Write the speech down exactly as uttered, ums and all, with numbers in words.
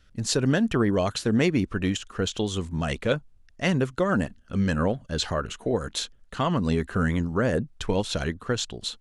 In sedimentary rocks, there may be produced crystals of mica and of garnet, a mineral as hard as quartz, commonly occurring in red twelve-sided crystals.